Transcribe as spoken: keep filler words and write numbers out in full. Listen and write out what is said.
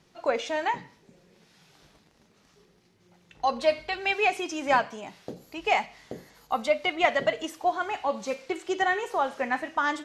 question है, objective में भी ऐसी चीजें आती हैं, ठीक है, ऑब्जेक्टिव भी आता है, पर इसको हमें ऑब्जेक्टिव की तरह नहीं सॉल्व करना, फिर पांच